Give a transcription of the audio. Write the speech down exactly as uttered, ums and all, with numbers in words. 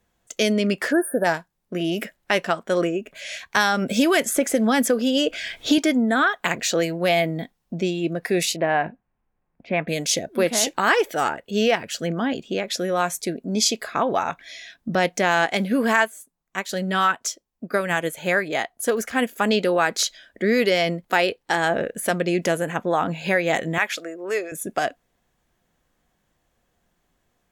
in the Mikusura League, I call it the league, um, he went six and one. So he he did not actually win the Makushita championship, which okay. I thought he actually might. He actually lost to Nishikawa, but uh, and who has actually not grown out his hair yet. So it was kind of funny to watch Ryuden fight uh, somebody who doesn't have long hair yet and actually lose, but